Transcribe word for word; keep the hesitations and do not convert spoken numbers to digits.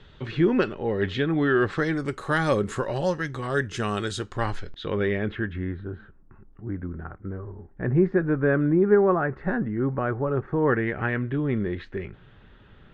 of human origin. We were afraid of the crowd, for all regard John as a prophet. So they answered Jesus, we do not know. And he said to them, neither will I tell you by what authority I am doing these things.